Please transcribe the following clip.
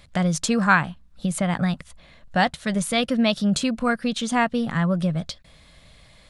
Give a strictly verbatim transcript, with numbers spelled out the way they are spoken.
"That is too high," he said at length, "but for the sake of making two poor creatures happy, I will give it."